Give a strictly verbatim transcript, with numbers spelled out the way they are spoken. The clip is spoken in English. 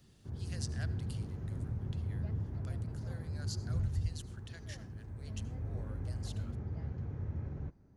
He has abdicated government here by declaring us out of his protection and waging war against us.